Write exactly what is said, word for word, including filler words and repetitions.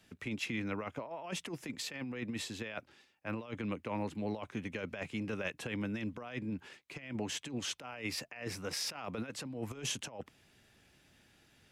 The pinch hit in the ruck. I still think Sam Reid misses out and Logan McDonald's more likely to go back into that team, and then Braden Campbell still stays as the sub, and that's a more versatile